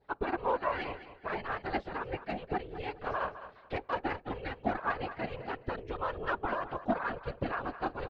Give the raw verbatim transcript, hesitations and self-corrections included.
अपर होना है। कायनात अलैहिस्सलाम ने कहीं पर यह कहा कि अगर तुमने कुरान करीम का तर्जुमा न पढ़ा तो कुरान की तिलावत का कोई